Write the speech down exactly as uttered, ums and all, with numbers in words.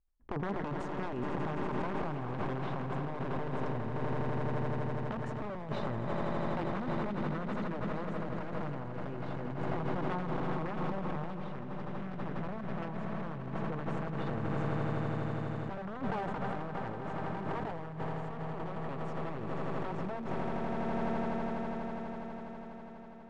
The weather is great about the volcano elevations near the Winston. Exploration. The outfit wants to address the volcano elevations and provide the correct information to counter all false claims or assumptions. When all those observers, weather set the record straight, is meant